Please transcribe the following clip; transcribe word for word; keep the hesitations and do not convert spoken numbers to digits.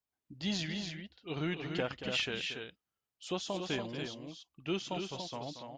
dix-huit rue du Carquichet, soixante et onze, deux cent soixante,